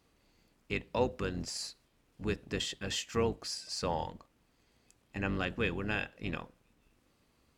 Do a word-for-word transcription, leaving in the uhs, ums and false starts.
it opens with the sh- a Strokes song, and I'm like, wait, we're not, you know,